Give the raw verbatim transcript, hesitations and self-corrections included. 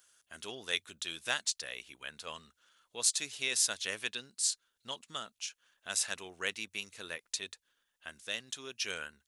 And all they could do that day, he went on, was to hear such evidence, not much, as had already been collected, and then to adjourn